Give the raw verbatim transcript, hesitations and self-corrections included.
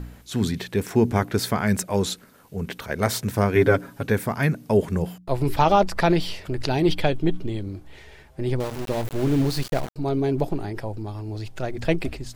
So sieht der Fuhrpark des Vereins aus. Und drei Lastenfahrräder hat der Verein auch noch. Auf dem Fahrrad kann ich eine Kleinigkeit mitnehmen. Wenn ich aber auf dem Dorf wohne, muss ich ja auch mal meinen Wocheneinkauf machen, muss ich drei Getränkekisten